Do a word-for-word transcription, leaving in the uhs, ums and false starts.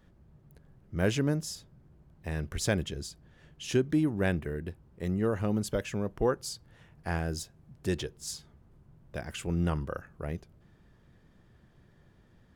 Measurements and percentages should be rendered in your home inspection reports as digits, the actual number, right?